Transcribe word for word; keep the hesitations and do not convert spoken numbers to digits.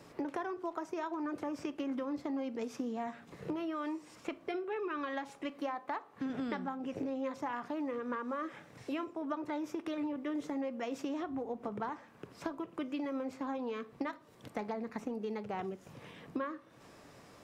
Nagkaroon po kasi ako ng tricycle doon sa Nueva Ecija. Ngayon, September, mga last week yata, Mm-mm. nabanggit niya sa akin na, Mama, yung po bang tricycle nyo doon sa Nueva Ecija, buo pa ba? Sagot ko din naman sa kanya, nak, tagal na kasing di nagamit. Ma,